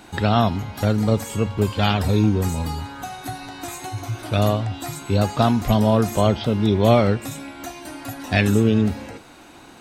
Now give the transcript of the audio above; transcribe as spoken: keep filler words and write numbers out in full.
राम सर्वत्र प्रचार हरिव मम. So we have come from all parts of the world and doing